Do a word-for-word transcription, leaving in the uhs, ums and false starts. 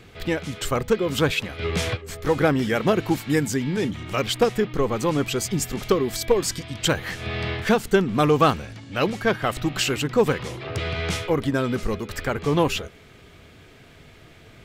i czwartego września. W programie jarmarków między innymi warsztaty prowadzone przez instruktorów z Polski i Czech. Haftem malowane. Nauka haftu krzyżykowego. Oryginalny produkt karkonosze.